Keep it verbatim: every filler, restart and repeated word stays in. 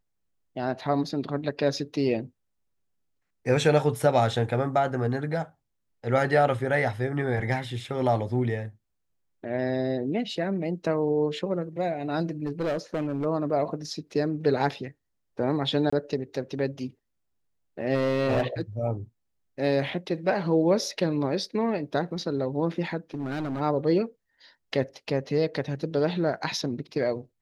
يعني تحاول مثلا تاخد لك كده ست ايام. يا باشا ناخد سبعة عشان كمان بعد ما نرجع الواحد يعرف يريح، فاهمني، ما يرجعش الشغل على طول يعني. آه ماشي يا عم، انت وشغلك بقى. انا عندي بالنسبه لي اصلا اللي هو انا بقى اخد الست ايام بالعافيه، تمام، عشان ارتب الترتيبات دي. آه اه حت فاهم. آه حته بقى، هو بس كان ناقصنا، انت عارف مثلا لو هو في حد معانا معاه عربيه، كانت كانت هي كانت هتبقى رحله احسن بكتير قوي.